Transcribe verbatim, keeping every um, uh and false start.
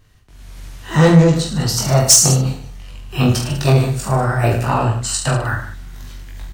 Hundreds must have seen it and taken it for a fallen star.